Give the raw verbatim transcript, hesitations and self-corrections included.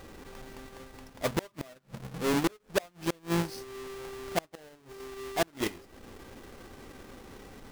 a bookmark, remove dungeons, temples, enemies.